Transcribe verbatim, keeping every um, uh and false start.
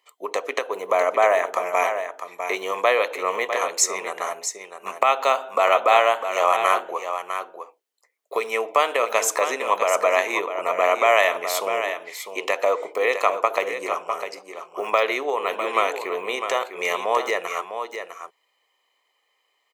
utapita kwenye barabara ya Pambani yenye umbali wa kilomita hamsini na nane mpaka barabara ya Wanagwa. Kwenye upande wa kaskazini mwa barabara hiyo kuna barabara ya Misungu itakayokupeleka mpaka jiji la Mwanza. Umbali huo una jumla ya kilomita mia moja na